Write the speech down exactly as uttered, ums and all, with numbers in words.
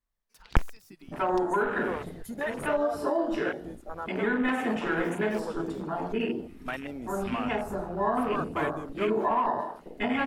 fellow worker, fellow soldier, and your messenger and minister to my need. My name is For he has been longing for you all, and has